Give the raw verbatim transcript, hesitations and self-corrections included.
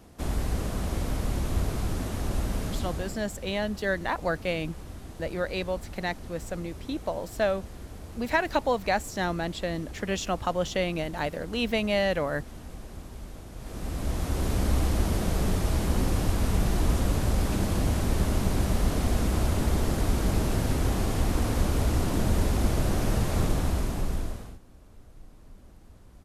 Personal business and your networking, that you were able to connect with some new people. So we've had a couple of guests now mention traditional publishing and either leaving it or